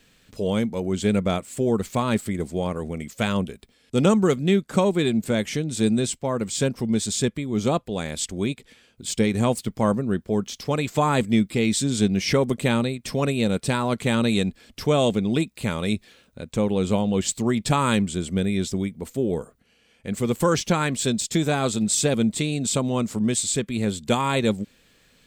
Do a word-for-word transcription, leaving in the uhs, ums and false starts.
point, but was in about four to five feet of water when he found it. The number of new COVID infections in this part of central Mississippi was up last week. The state health department reports twenty-five new cases in Neshoba County, twenty in Attala County, and twelve in Leake County. That total is almost three times as many as the week before. And for the first time since two thousand seventeen, someone from Mississippi has died of